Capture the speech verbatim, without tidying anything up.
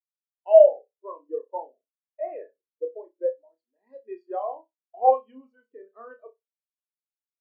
all from your phone. And the PointsBet March Madness, y'all. All users can earn up